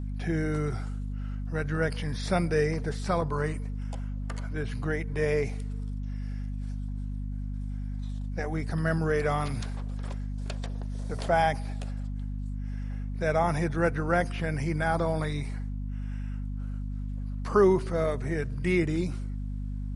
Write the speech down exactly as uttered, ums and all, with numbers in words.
to Resurrection Sunday to celebrate this great day that we commemorate on the fact that on his resurrection he not only proof of his deity